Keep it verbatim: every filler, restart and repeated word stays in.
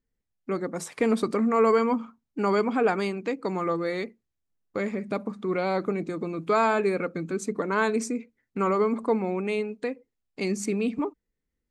Lo que pasa es que nosotros no lo vemos, no vemos a la mente como lo ve pues esta postura cognitivo-conductual y de repente el psicoanálisis, no lo vemos como un ente en sí mismo,